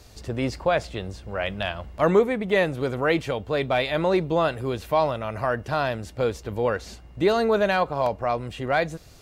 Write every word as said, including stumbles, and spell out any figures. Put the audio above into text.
to these questions right now. Our movie begins with Rachel, played by Emily Blunt, who has fallen on hard times post-divorce. Dealing with an alcohol problem, she rides